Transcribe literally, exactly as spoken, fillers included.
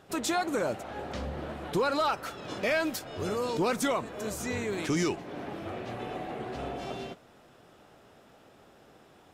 To check that. To our luck. And to Artyom. To see you. To you.